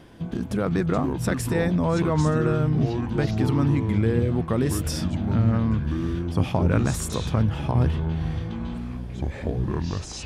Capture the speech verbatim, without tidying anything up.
Det tror jeg blir bra. sekstien år gammel, virker som en hyggelig vokalist. Så har jeg lest at han har... Så har jeg lest